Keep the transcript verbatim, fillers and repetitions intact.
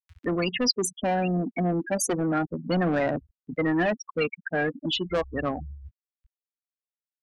The waitress was carrying an impressive amount of dinnerware. Then an earthquake occurred and she dropped it all.